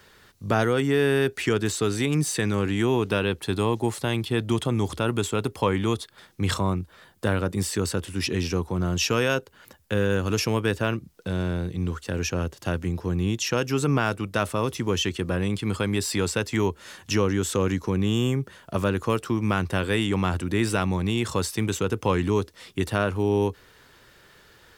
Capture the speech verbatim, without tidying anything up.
برای پیاده سازی این سناریو در ابتدا گفتن که دو تا نقطه رو به صورت پایلوت میخوان در حقیقت این سیاست رو توش اجرا کنن. شاید حالا شما بهتر این نکته رو شاید تبیین کنید، شاید جزء معدود دفعاتی باشه که برای اینکه میخوایم یه سیاستی رو جاری و ساری کنیم، اول کار تو منطقه یا محدوده زمانی خواستیم به صورت پایلوت یه طرح رو